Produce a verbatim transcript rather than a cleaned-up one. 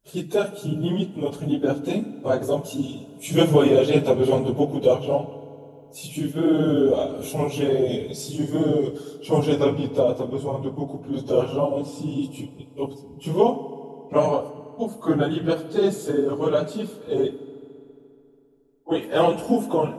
critères qui limitent notre liberté. Par exemple, si tu veux voyager, tu as besoin de beaucoup d'argent. Si tu veux changer, si tu veux changer d'habitat, tu as besoin de beaucoup plus d'argent. Si tu, donc, tu vois, genre, je trouve que la liberté, c'est relatif et, oui, et on trouve qu'on